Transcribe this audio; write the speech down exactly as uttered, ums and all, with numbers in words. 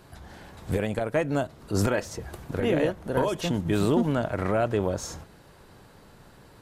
Вероника Аркадьевна, здрасте, дорогая. Привет, здрасте. Очень безумно рады вас